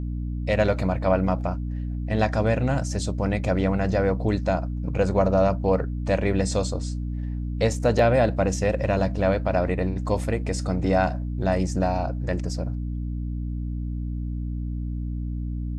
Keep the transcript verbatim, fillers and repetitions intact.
Era lo que marcaba el mapa. En la caverna se supone que había una llave oculta resguardada por terribles osos. Esta llave, al parecer, era la clave para abrir el cofre que escondía la isla del tesoro.